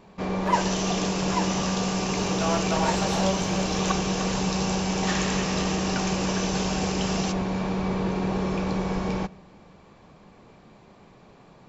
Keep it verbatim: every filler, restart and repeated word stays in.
นอนน้อยเขาชอบ